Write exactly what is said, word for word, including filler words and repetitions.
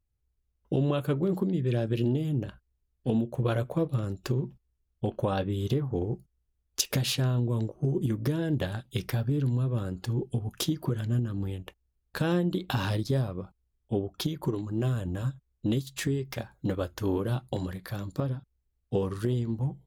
Omu mwaka gw'enkumi ibiri abiri nena omu kubara kw'abantu okwabiireho kikashangwa ngu Uganda ekaba erimu abantu obukiikura na mwenda kandi ahari aba obukiikura munaana n'ekicweka nibatuura omuri Kampala, Orurembo,